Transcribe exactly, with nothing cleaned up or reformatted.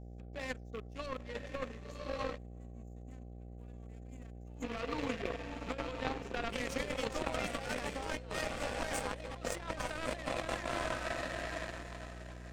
perso giorni e giorni di scuola, gli insegnanti non volevano riaprire a luglio, noi vogliamo stare aperti, possiamo stare aperti.